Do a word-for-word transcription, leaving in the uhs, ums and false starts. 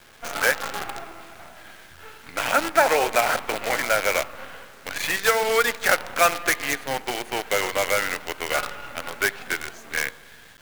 ね、なんだろうなと思いながら非常に客観的にその同窓会を眺めることがあのできてですね、